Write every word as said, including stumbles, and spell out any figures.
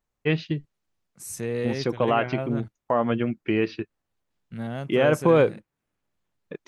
peixe, um Sei, tô chocolate com ligado. forma de um peixe. Não, E tá, era, pô, cê-